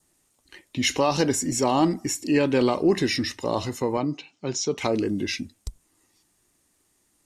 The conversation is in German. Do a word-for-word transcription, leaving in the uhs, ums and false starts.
Die Sprache des Isan ist eher der laotischen Sprache verwandt als der thailändischen.